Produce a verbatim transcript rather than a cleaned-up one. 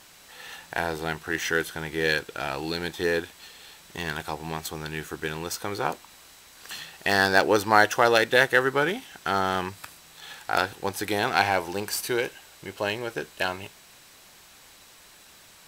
as I'm pretty sure it's going to get uh, limited in a couple months when the new Forbidden list comes out. And that was my Twilight deck, everybody. Um, uh, once again, I have links to it, me playing with it, down